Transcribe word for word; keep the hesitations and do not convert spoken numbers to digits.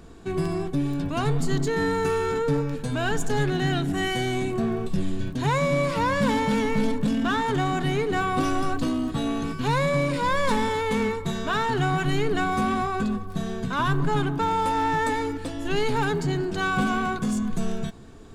Want to do most a little thing. Hey, hey, my lordy lord. Hey, hey, my lordy lord. I'm gonna buy three hunting dogs.